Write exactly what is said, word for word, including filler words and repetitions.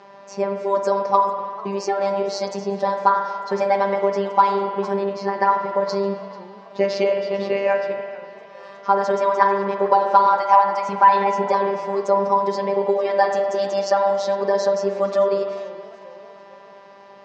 前副总统吕秀莲女士进行专访，首先代表美国之音欢迎吕秀莲女士来到美国之音。谢谢谢谢邀请。好的，首先我想以美国官方在台湾的最新发言来请教吕副总统，就是美国国务院的经济及商务事务的首席副助理。